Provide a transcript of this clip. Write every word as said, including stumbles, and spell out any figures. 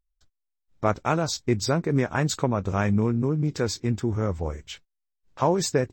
But alas, it sank a mere one point three hundred meters into her voyage. How is that?